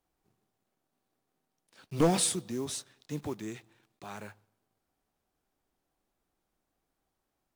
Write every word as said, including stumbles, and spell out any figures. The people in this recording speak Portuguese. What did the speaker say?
Nosso Deus tem poder para